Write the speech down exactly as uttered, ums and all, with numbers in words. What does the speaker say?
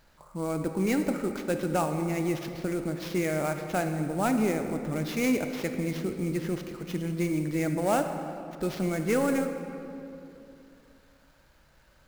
документах. Кстати, да, у меня есть абсолютно все официальные бумаги от врачей, от всех медицинских учреждений, где я была, что со мной делали.